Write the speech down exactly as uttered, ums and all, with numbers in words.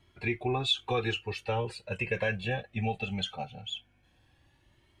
Matrícules, codis postals, etiquetatge i moltes més coses.